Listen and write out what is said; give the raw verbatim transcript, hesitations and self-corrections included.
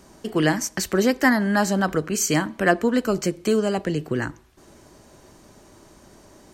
Les pel·lícules es projecten en una zona propícia per al públic objectiu de la pel·lícula.